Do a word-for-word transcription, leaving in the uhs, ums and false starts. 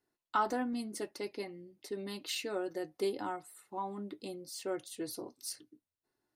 Other means are taken to make sure that they are found in search results.